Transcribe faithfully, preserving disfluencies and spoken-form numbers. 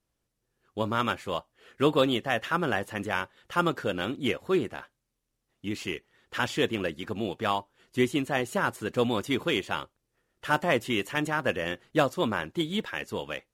我妈妈说，如果你带他们来参加，他们可能也会的。于是她设定了一个目标，决心在下次周末聚会上，她带去参加的人要坐满第一排座位。